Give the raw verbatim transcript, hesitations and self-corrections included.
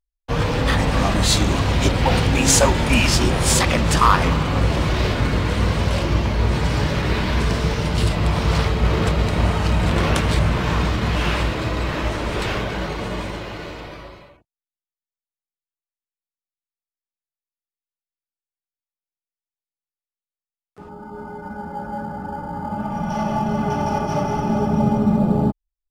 I promise you, it won't be so easy the second time.